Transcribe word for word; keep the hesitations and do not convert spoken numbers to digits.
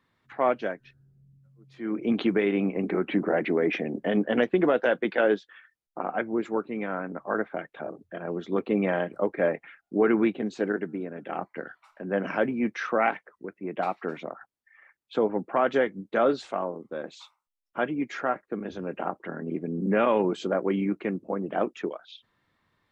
project to incubating and go to graduation. And, and I think about that because uh, I was working on Artifact Hub, and I was looking at, okay, what do we consider to be an adopter? And then how do you track what the adopters are? So if a project does follow this, how do you track them as an adopter and even know so that way you can point it out to us?